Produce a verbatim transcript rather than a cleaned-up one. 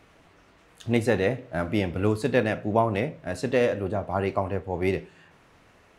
နှိမ့်ဆက်တယ်ပြီးရင်ဘလို့စစ်တပ်နဲ့ပူပေါင်းတယ်စစ်တပ်အလိုကြဘာတွေကောင်းတဲ့ပေါ်ပေးတယ်